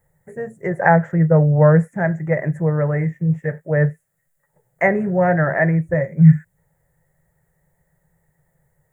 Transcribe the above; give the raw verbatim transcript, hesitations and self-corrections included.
This is actually the worst time to get into a relationship with anyone or anything.